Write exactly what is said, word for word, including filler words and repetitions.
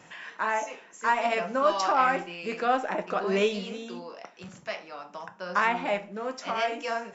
I I have no choice because I've got lazy. I have no choice